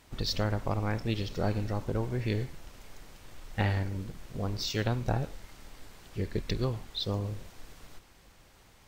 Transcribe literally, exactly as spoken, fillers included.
to start up automatically, just drag and drop it over here, and once you're done that, you're good to go. So